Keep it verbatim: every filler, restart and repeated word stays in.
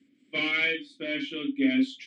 five special guest